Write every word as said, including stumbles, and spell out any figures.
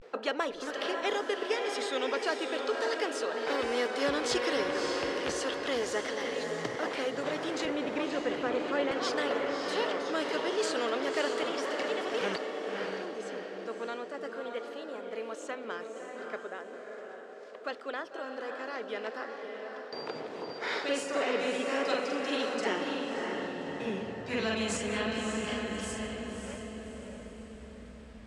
Abbia mai visto? Ma che? E Rob e Brienne si sono baciati per tutta la canzone. Oh mio Dio, non ci credo. Che sorpresa, Claire. Ok, dovrei tingermi di grigio per fare Fräulein Schneider. Certo, ma i capelli sono una mia caratteristica. Quindi sì, dopo la nuotata con i delfini andremo a Saint Martin per Capodanno. Qualcun altro andrà ai Caraibi a Natale. Questo è dedicato a tutti i rifugiati e per la mia insegnante Monica.